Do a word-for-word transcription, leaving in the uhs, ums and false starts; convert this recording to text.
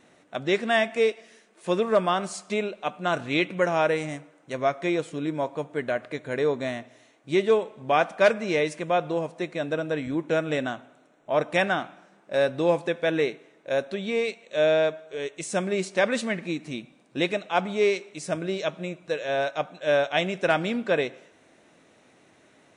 अब देखना है कि फजलुर रहमान स्टिल अपना रेट बढ़ा रहे हैं या वाकई असूली मौकफ पे डट के खड़े हो गए हैं। ये जो बात कर दी है इसके बाद दो हफ्ते के अंदर अंदर यू टर्न लेना और कहना दो हफ्ते पहले तो ये असम्बली इस्टेब्लिशमेंट की थी, लेकिन अब ये असम्बली अपनी आईनी तरामीम करे